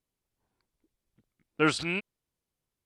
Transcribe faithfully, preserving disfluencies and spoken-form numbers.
There's